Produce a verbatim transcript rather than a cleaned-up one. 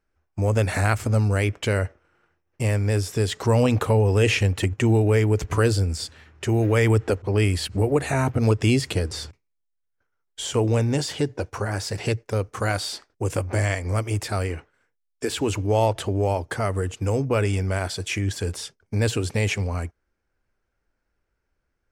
More than half of them raped her. And there's this growing coalition to do away with prisons, do away with the police. What would happen with these kids? So when this hit the press, it hit the press with a bang. Let me tell you, this was wall-to-wall coverage. Nobody in Massachusetts, and this was nationwide,